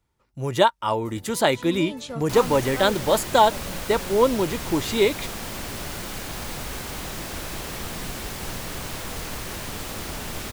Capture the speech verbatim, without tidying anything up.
म्हज्या आवडीच्यो सायकली म्हज्या बजेटांत बसतात तें पळोवन म्हजे खोशयेक